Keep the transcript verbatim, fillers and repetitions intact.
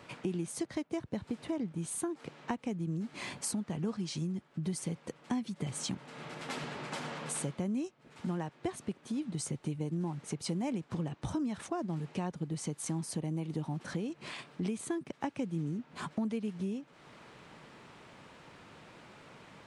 et les secrétaires perpétuels des cinq académies sont à l'origine de cette invitation. Cette année, dans la perspective de cet événement exceptionnel et pour la première fois dans le cadre de cette séance solennelle de rentrée, les cinq académies ont délégué